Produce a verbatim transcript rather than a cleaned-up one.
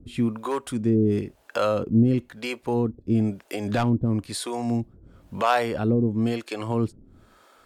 She would go to the uh, milk depot in, in downtown Kisumu, buy a lot of milk and whole